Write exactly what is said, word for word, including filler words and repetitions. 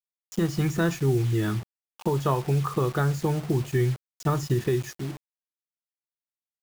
建兴三十五年，后赵攻克甘松护军，将其废除。